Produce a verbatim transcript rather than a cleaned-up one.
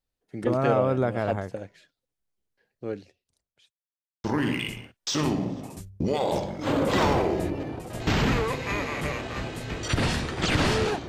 في طب انا انجلترا اقول يعني لك ما على حاجه. حددتهاش. قول لي. three, two, one, go!